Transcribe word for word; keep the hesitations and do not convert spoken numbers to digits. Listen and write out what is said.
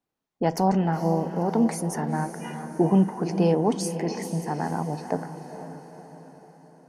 Язгуур нагуу уудам гэсэн санааг үгэн бүхэлдээ ууч сэтгэл гэсэн санаар агуулдаг.